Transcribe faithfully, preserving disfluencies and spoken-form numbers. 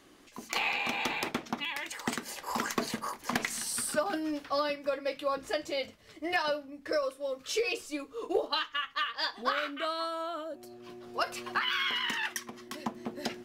Son, I'm gonna make you unscented. Now girls won't chase you. One dot. What? Ah!